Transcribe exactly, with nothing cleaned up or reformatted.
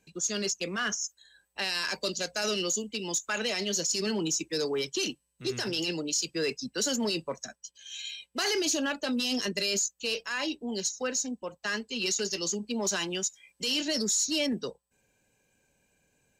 instituciones que más uh, ha contratado en los últimos par de años ha sido el municipio de Guayaquil mm. y también el municipio de Quito. Eso es muy importante. Vale mencionar también, Andrés, que hay un esfuerzo importante, y eso es de los últimos años, de ir reduciendo